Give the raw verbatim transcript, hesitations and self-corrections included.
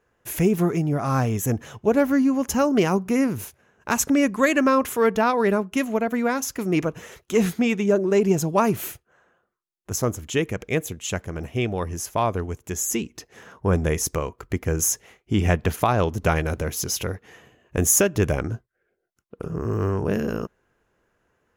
favor in your eyes, and whatever you will tell me, I'll give. Ask me a great amount for a dowry, and I'll give whatever you ask of me, but give me the young lady as a wife." The sons of Jacob answered Shechem and Hamor his father with deceit when they spoke, because he had defiled Dinah their sister, and said to them, uh, well,